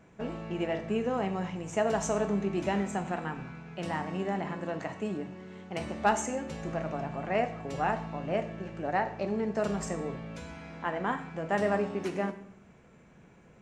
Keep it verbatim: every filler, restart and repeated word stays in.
y divertido hemos iniciado las obras de un pipicán en San Fernando, en la avenida Alejandro del Castillo. En este espacio, tu perro podrá correr, jugar, oler y explorar en un entorno seguro. Además, dotar de varios pipicán